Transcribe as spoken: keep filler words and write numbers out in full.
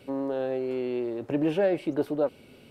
приближающий государство.